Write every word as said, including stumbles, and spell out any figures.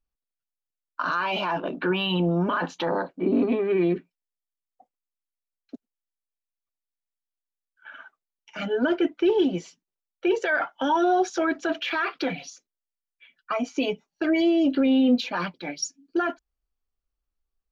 I have a green monster. And look at these. These are all sorts of tractors. I see three green tractors. Let's